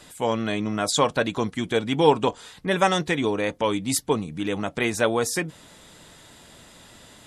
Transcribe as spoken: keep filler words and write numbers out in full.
smartphone in una sorta di computer di bordo. Nel vano anteriore è poi disponibile una presa U S B